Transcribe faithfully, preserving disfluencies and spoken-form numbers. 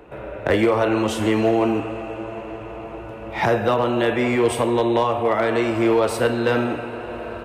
أيها المسلمون، حذر النبي صلى الله عليه وسلم